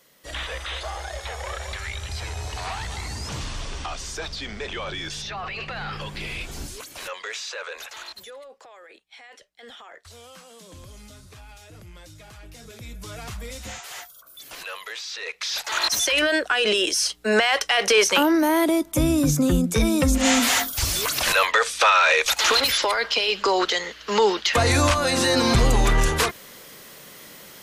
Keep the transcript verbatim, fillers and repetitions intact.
As sete melhores. Jovem Pan. Ok. Number seven. Joel Corey, Head and Heart. Oh my God, oh my God, can't believe what I've been. Number six. Salon Eilis, Mad at Disney. I'm mad at Disney, Disney. Number five. twenty-four K Golden, Mood. Why you always in the mood?